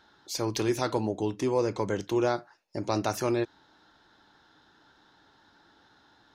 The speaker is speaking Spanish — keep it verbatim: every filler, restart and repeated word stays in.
Se utiliza como cultivo de cobertura en plantaciones